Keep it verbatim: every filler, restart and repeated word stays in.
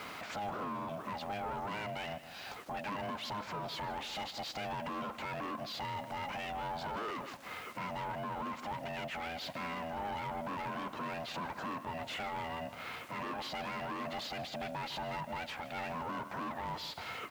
For home, as we were landing, we got enough cell phone service just to stay on the pilot and said that he was alive. And there were no life-threatening injuries, and we were able to evacuate some of the people and children. And he was saying, it just seems to be busting that much. We're getting more progress.